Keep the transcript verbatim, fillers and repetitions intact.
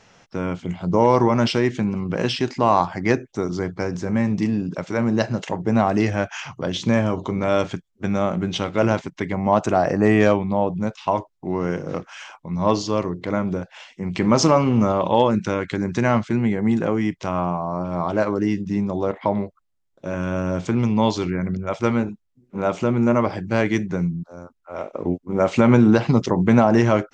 في الحضار، وانا شايف ان مبقاش يطلع حاجات زي بتاعت زمان دي، الافلام اللي احنا اتربينا عليها وعشناها، وكنا في بن- بنشغلها في التجمعات العائلية ونقعد نضحك و- ونهزر والكلام ده. يمكن مثلا اه انت كلمتني عن فيلم جميل قوي بتاع علاء ولي الدين الله يرحمه. آه فيلم الناظر، يعني من الافلام من الافلام اللي انا بحبها جدا. آه ومن الافلام اللي احنا اتربينا عليها